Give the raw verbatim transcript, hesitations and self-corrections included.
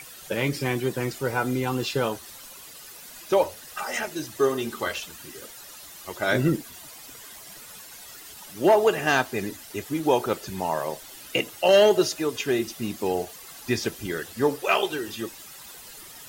Thanks, Andrew. Thanks for having me on the show. So I have this burning question for you. Okay. Mm-hmm. What would happen if we woke up tomorrow and all the skilled trades people disappeared? Your welders, your